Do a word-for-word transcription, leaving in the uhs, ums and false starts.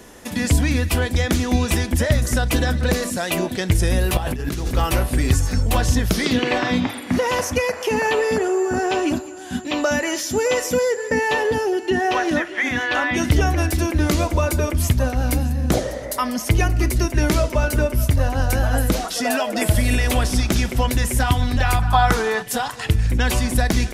This sweet reggae music takes her to the place, and you can tell by the look on her face what she feel like. Let's get carried away, but it's sweet, sweet melody. What she feel like? I'm just jamming to the rub-a-dub style. I'm skanking to the rub-a-dub style. She love the feeling what she give from the sound operator. Now she's addicted.